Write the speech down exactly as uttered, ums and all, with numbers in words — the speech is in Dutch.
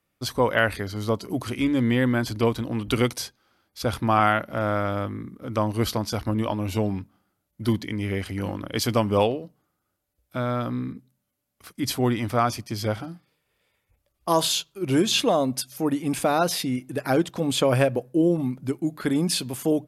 status quo erg is. Dus dat Oekraïne meer mensen doodt en onderdrukt, zeg maar, uh, dan Rusland, zeg maar, nu andersom doet in die regionen. Is er dan wel um, iets voor die invasie te zeggen? Als Rusland voor die invasie de uitkomst zou hebben om de Oekraïense bevolking